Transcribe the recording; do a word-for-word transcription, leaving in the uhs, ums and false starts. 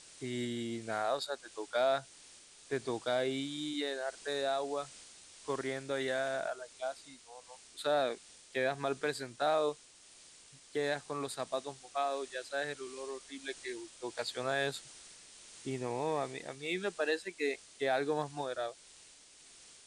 Y nada, o sea, te toca, te toca ahí llenarte de agua corriendo allá a la casa y no, no, o sea, quedas mal presentado, quedas con los zapatos mojados, ya sabes el olor horrible que, que ocasiona eso. Y no, a mí, a mí me parece que, que algo más moderado.